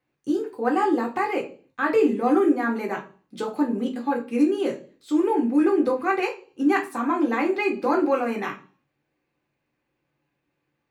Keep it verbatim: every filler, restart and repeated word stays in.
ᱤᱧ ᱠᱚᱞᱟᱨ ᱞᱟᱛᱟᱨ ᱨᱮ ᱟᱹᱰᱤ ᱞᱚᱞᱚᱧ ᱧᱟᱢ ᱞᱮᱫᱟ ᱡᱚᱠᱷᱚᱱ ᱢᱤᱫ ᱦᱚᱲ ᱠᱤᱨᱤᱧᱤᱭᱟᱹ ᱥᱩᱱᱩᱢ ᱵᱩᱞᱩᱝ ᱫᱳᱠᱟᱱ ᱨᱮ ᱤᱧᱟᱹᱜ ᱥᱟᱢᱟᱝ ᱞᱟᱭᱤᱱ ᱨᱮᱭ ᱫᱚᱱ ᱵᱚᱞᱚᱭᱮᱱᱟ ᱾